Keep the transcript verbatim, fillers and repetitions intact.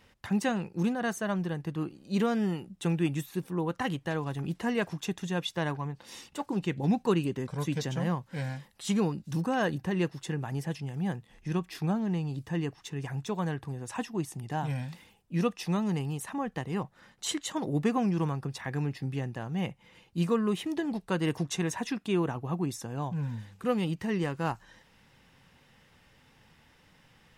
당장 우리나라 사람들한테도 이런 정도의 뉴스 플로우가 딱 있다라고 하자면 이탈리아 국채 투자합시다라고 하면 조금 이렇게 머뭇거리게 될 수 있잖아요. 예. 지금 누가 이탈리아 국채를 많이 사주냐면 유럽 중앙은행이 이탈리아 국채를 양적 완화를 통해서 사주고 있습니다. 예. 유럽 중앙은행이 삼월 달에요. 칠천오백억 유로만큼 자금을 준비한 다음에 이걸로 힘든 국가들의 국채를 사줄게요라고 하고 있어요. 음. 그러면 이탈리아가